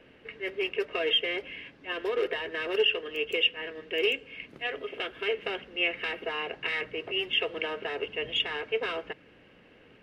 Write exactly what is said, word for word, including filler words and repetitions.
ضمن اینکه کاهش دما رو در نوار شمالی کشورمون داریم، در استانهای ساسانیه، خزر، اردبیل، شمال آذربایجان شرقی و